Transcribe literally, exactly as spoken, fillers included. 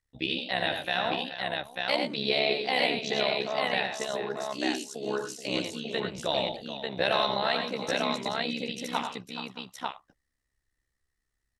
B, N F L, N F L, N B A, N H L, N H L, esports, and even golf. BetOnline continues to be the top.